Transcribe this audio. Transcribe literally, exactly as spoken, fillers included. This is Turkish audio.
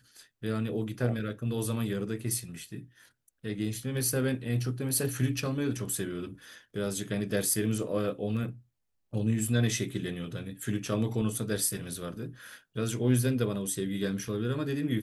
Ve hani o gitar merakım da o zaman yarıda kesilmişti. E, gençliğimde mesela ben en çok da mesela flüt çalmayı da çok seviyordum. Birazcık hani derslerimiz e, onu onun yüzünden de şekilleniyordu. Hani flüt çalma konusunda derslerimiz vardı. Birazcık o yüzden de bana o sevgi gelmiş olabilir ama dediğim gibi